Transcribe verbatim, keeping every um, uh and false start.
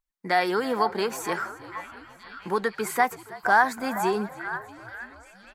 Даю его при всех. Буду писать каждый день.